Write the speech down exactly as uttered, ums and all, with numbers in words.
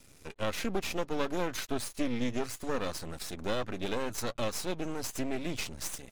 ошибочно полагают, что стиль лидерства раз и навсегда определяется особенностями личности,